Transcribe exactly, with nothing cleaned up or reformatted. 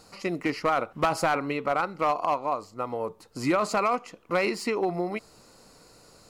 این کشور به سر میبرند را آغاز نمود. ضیا سلاج رئیس عمومی